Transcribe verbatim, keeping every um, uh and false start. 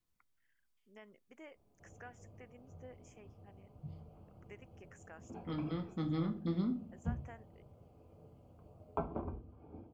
Yani bir de kıskançlık dediğimizde şey hani dedik ki kıskançlık Hı hı, hı hı, hı hı. zaten